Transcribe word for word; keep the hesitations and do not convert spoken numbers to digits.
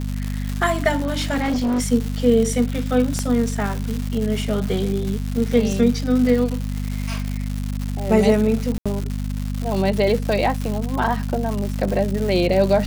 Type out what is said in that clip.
Aí dava uma choradinha, assim, porque sempre foi um sonho, sabe? Ir no show dele. Infelizmente Sim. não deu. É, mas, mas é muito bom. Não, mas ele foi, assim, um marco na música brasileira. Eu gosto